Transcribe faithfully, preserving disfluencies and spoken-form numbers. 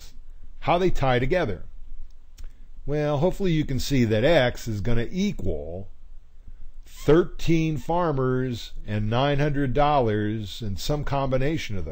how they tie together. Well, hopefully you can see that X is going to equal thirteen farmers and nine hundred dollars and some combination of those.